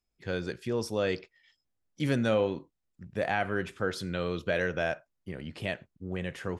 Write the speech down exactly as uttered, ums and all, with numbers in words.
because it feels like even though the average person knows better that, you know, you can't win a trophy